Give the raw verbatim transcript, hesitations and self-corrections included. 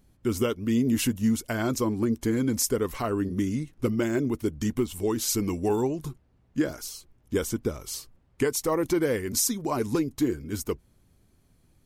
Does that mean you should use ads on LinkedIn instead of hiring me, the man with the deepest voice in the world? Yes. Yes, it does. Get started today and see why LinkedIn is the